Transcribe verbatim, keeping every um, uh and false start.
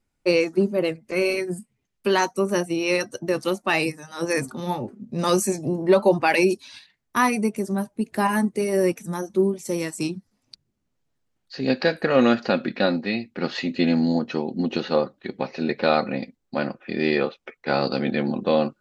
eh, diferentes platos así de, de otros países, no sé, es como, no sé, lo comparo y, ay, de que es más picante, de que es más dulce y así. Sí, acá creo no es tan picante, pero sí tiene mucho, mucho sabor. Tipo pastel de carne, bueno, fideos, pescado también tiene un montón.